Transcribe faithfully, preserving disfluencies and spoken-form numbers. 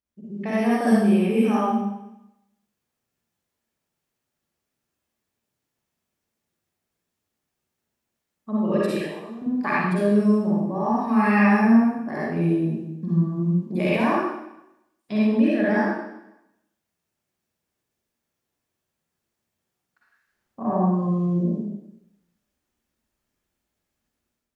Cây đó tên gì biết không? Hôm bữa chị cũng tặng cho Dương một bó hoa á, tại vì ừm, vậy đó, em biết rồi đó. Ờm,